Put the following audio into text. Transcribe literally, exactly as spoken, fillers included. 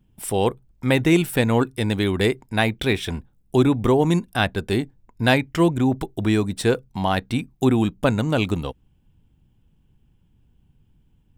Four methyl phenol എന്നിവയുടെ nitration ഒരു bromine ആറ്റത്തെ nitro group ഉപയോഗിച്ച് മാറ്റി ഒരു ഉൽപ്പന്നം നൽകുന്നു.